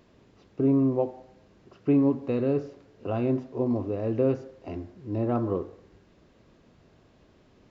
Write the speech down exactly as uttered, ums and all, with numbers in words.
Springwood Springwood Terrace Lions Home of The Elders and Neram Road